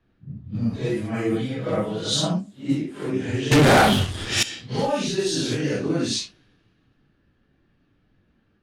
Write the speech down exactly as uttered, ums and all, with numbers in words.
não teve maioria para a votação e foi rejeitado. Dois desses vereadores